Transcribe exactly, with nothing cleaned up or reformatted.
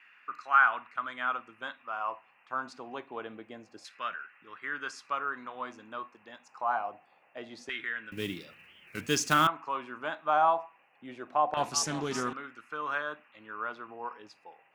or cloud coming out of the vent valve turns to liquid and begins to sputter. You'll hear this sputtering noise and note the dense cloud as you see here in the video. At this time, close your vent valve, use your pop-off assembly to remove the fill head, and your reservoir is full.